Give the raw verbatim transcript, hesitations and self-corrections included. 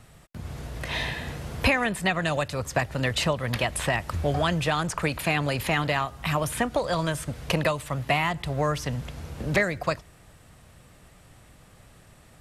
Parents never know what to expect when their children get sick. Well, one Johns Creek family found out how a simple illness can go from bad to worse and very quickly.